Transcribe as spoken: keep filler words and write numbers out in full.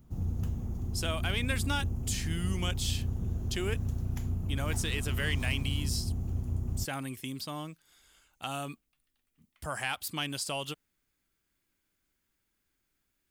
So, I mean, there's not too much to it. You know, it's a, it's a very nineties sounding theme song. Um, perhaps my nostalgia